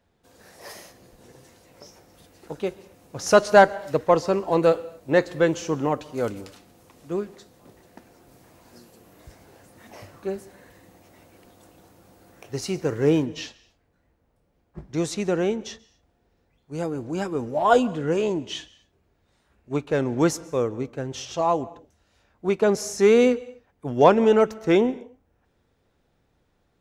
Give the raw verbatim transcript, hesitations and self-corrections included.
okay, such that the person on the next bench should not hear you. Do it. Okay. This is the range. Do you see the range? We have a, we have a wide range. We can whisper, we can shout, we can say one minute thing